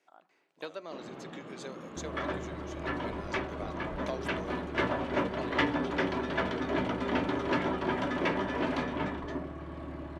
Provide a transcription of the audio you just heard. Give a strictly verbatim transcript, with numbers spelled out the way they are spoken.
Joo, tämä oli sitten se, se seuraava kysymys, että mennään sitten vähän taustoihin.